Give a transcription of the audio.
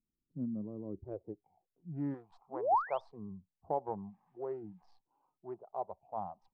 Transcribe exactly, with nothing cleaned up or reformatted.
and the allelopathic used when discussing problem weeds with other plants.